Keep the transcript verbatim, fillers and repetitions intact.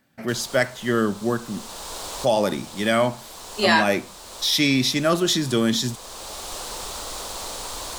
respect your work quality, you know? Yeah. I'm like, she she knows what she's doing. She's